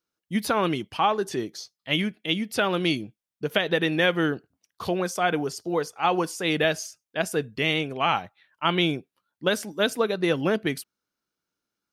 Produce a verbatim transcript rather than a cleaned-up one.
You telling me politics, and you and you telling me the fact that it never coincided with sports, I would say that's that's a dang lie. I mean, let's let's look at the Olympics.